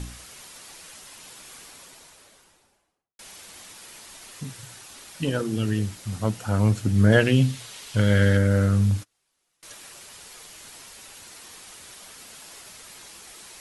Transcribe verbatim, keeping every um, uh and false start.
يلا بينا نحط عنوان في دماغي. آه